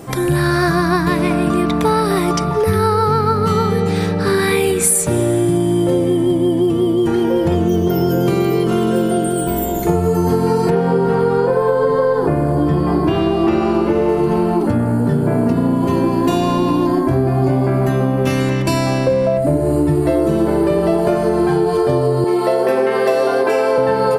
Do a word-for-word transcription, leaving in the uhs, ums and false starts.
Blind, but now I see.